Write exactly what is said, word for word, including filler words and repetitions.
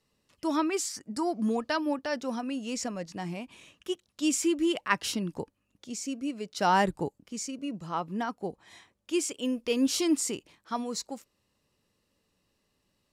तो हमें स दो मोटा-मोटा जो हमें ये समझना है कि किसी भी एक्शन को, किसी भी विचार को, किसी भी भावना को, किस इंटेंशन से हम उसको